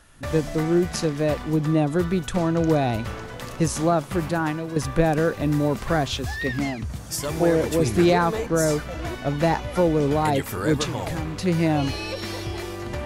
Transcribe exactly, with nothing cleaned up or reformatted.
that the roots of it would never be torn away. His love for Dinah was better and more precious to him, Somewhere for it was the outgrowth of that fuller life which had come to him